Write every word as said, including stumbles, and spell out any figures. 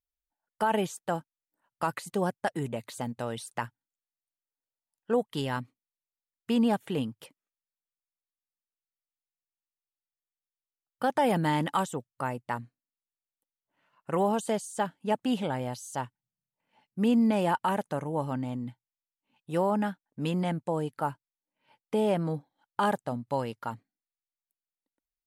Karisto kaksituhattayhdeksäntoista. Lukija Pinja Flink. Katajamäen asukkaita. Ruohosessa ja Pihlajassa Minne ja Arto Ruohonen, Joona Minnen poika, Teemu Arton poika.